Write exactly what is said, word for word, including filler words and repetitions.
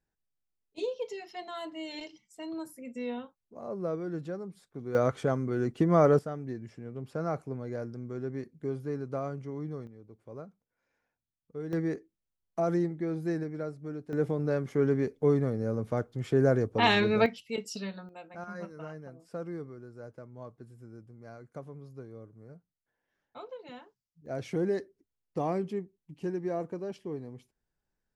İyi gidiyor, fena değil. Senin nasıl gidiyor? Vallahi böyle canım sıkılıyor akşam böyle kimi arasam diye düşünüyordum. Sen aklıma geldin böyle bir Gözde ile daha önce oyun oynuyorduk falan. Öyle bir arayayım Gözde ile biraz böyle telefonda hem şöyle bir oyun oynayalım farklı bir şeyler yapalım Yani bir dedim. vakit geçirelim dedik. Bu da Aynen aynen zaten. sarıyor böyle zaten muhabbeti de dedim ya kafamızı da yormuyor. Olur ya. Ya şöyle daha önce bir kere bir arkadaşla oynamıştım.